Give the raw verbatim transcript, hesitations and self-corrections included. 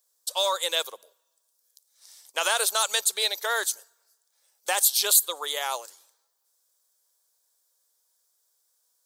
are inevitable. Now, that is not meant to be an encouragement. That's just the reality.